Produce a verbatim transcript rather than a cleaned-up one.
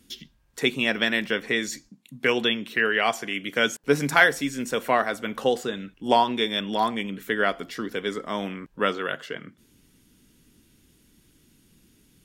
taking advantage of his building curiosity, because this entire season so far has been Coulson longing and longing to figure out the truth of his own resurrection.